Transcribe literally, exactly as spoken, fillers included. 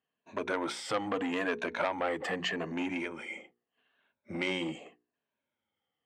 but there was somebody in it that caught my attention immediately. Me.